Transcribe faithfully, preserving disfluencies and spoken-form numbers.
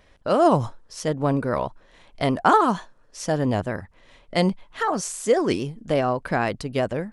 "Oh," said one girl, and "Ah," said another, and "How silly!" they all cried together.